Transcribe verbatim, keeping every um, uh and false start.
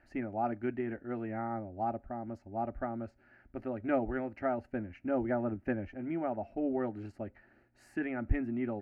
seeing a lot of good data early on, a lot of promise, a lot of promise, but they're like, no, we're going to let the trials finish. No, we got to let them finish. And meanwhile, the whole world is just like sitting on pins and needles